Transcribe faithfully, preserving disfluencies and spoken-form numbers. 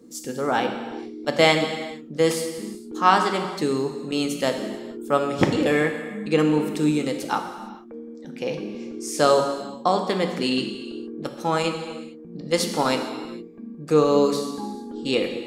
it's to the right. But then this positive two means that from here, you're gonna move two units up. Okay, so ultimately, the point, this point goes here.